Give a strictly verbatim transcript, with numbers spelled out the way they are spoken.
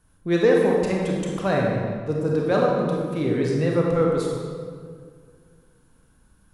We are therefore tempted to claim that the development of fear is never purposeful.